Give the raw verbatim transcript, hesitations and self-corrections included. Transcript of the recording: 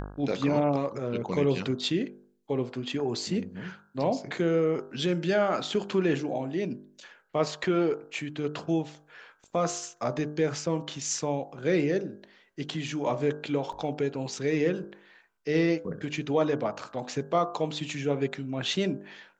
ou D'accord. bien Je euh, connais Call of bien. Duty, Call of Duty aussi. Mhm. Ça, c'est. Donc, euh, j'aime bien surtout les jeux en ligne parce que tu te trouves face à des personnes qui sont réelles et qui jouent avec leurs compétences réelles et Ouais. que tu dois les battre. Donc, c'est pas comme si tu joues avec une machine.